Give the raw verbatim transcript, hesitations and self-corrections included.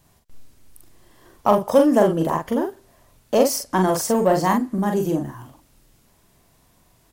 El Coll del Miracle és en el seu vessant meridional.